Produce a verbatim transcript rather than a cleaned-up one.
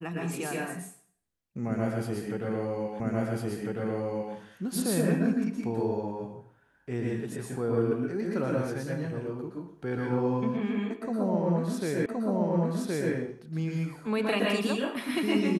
las misiones. Bueno, es así, pero... Bueno, es así, pero... No sé, no es tipo... El, ese juego, he visto las reseñas, loco, pero es como, no sé, es como, no sé, mi... Muy tranquilo. Sí,